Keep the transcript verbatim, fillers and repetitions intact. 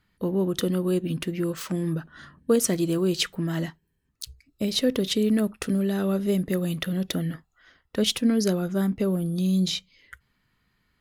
oba obutono bw'ebintu by'ofumba weesalirewo ekikumala. Ekyoto kirina okutunula awava empewo entonotono, tokitunuuza wava mpewo nnyingi.